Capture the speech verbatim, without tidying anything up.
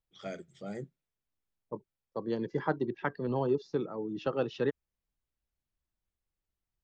الخارجي، فاهم؟ طب طب يعني في حد بيتحكم ان هو يفصل او يشغل الشريحه؟